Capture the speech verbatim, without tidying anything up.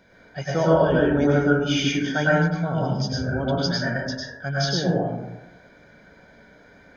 I thought about whether we should find Claude and what was in it, and so on.